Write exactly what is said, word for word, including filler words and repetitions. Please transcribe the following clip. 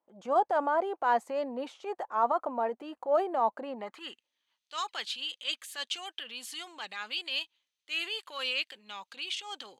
જો તમારી પાસે નિશ્ચિત આવક મળતી કોઈ નોકરી નથી, તો પછી એક સચોટ રિઝ્યુમ બનાવીને તેવી કોઈ એક નોકરી શોધો.